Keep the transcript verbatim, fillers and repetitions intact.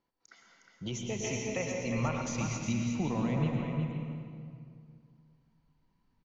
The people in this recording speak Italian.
Gli stessi testi marxisti furono inizialmente